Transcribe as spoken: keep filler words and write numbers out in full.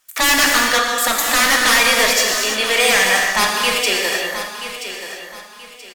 സംസ്ഥാന അംഗം, സംസ്ഥാന കാര്യദർശി എന്നിവരെയാണ് താക്കീത് ചെയ്തത്.